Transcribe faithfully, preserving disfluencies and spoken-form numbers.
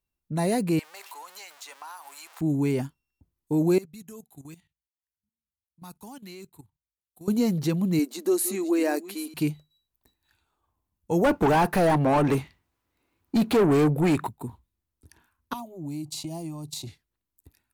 na ya ga-eme ka onye njem ahụ yipụ uwe ya, o wee bido kuwe. Maka ọ na-eku ka onye njem na-ejidosi uwe ya aka ike. O wepụghị aka ya ma ọlị, ike wee gwụ ikuku. Anwụ wee chịa ya ọchị.